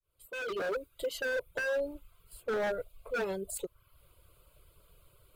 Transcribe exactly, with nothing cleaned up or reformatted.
folio to show all four grants.